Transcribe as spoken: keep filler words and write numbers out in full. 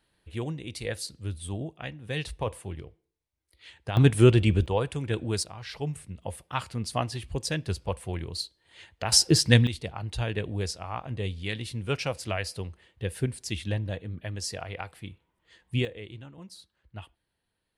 Regionen-E T Fs wird so ein Weltportfolio. Damit würde die Bedeutung der U S A schrumpfen auf achtundzwanzig Prozent des Portfolios. Das ist nämlich der Anteil der U S A an der jährlichen Wirtschaftsleistung der fünfzig Länder im M S C I Acqui. Wir erinnern uns, nach